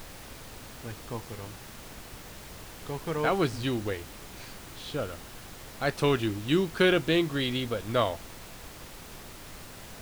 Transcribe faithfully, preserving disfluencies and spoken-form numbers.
Like Kokoro. Kokoro. That was you, wait. Shut up. I told you, you could have been greedy, but no.